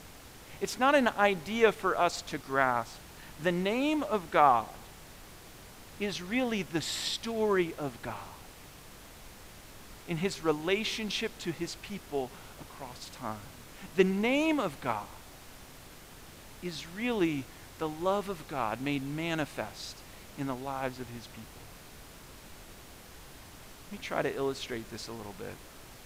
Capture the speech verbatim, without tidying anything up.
It's not an idea for us to grasp. The name of God is really the story of God in his relationship to his people across time. The name of God is really the love of God made manifest in the lives of his people. Let me try to illustrate this a little bit.